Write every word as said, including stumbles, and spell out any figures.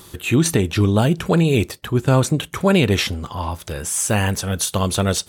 Tuesday, July twenty-eighth, two thousand twenty edition of the SANS Internet Storm Center's